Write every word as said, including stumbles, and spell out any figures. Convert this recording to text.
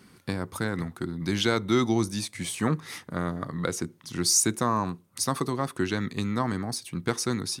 Et après, donc, euh, déjà deux grosses discussions. Euh, bah, c'est, je, c'est, un, c'est un photographe que j'aime énormément. C'est une personne aussi